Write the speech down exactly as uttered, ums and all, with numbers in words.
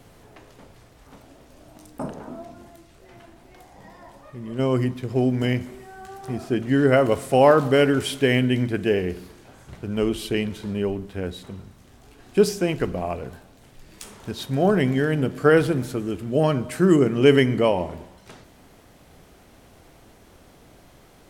And you know, he told me, he said, you have a far better standing today than those saints in the Old Testament. Just think about it. This morning, you're in the presence of the one true and living God.